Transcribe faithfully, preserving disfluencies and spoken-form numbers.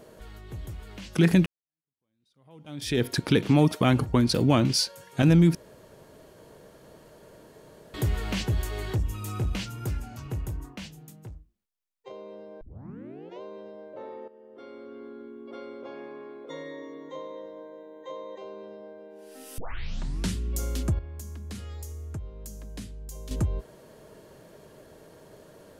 Click and so hold down shift to click multiple anchor points at once and then move.